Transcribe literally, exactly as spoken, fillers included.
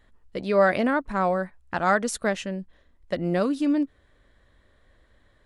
that you are in our power, at our discretion, that no human